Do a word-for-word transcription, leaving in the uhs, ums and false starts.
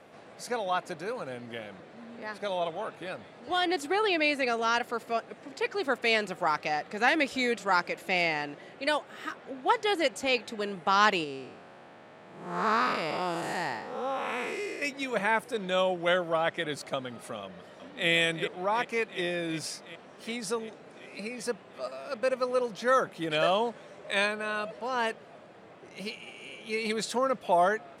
He's got a lot to do in Endgame. Yeah. He's got a lot of work, yeah. Well, and it's really amazing, a lot for, particularly for fans of Rocket, because I'm a huge Rocket fan. You know, how, what does it take to embody? You have to know where Rocket is coming from, and Rocket is he's a he's a, a bit of a little jerk, you know, and uh, but he he was torn apart.